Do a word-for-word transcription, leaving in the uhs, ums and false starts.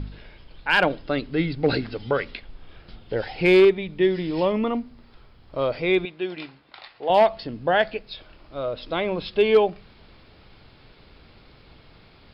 I don't think these blades will break. They're heavy duty aluminum, uh, heavy duty locks and brackets, uh, stainless steel.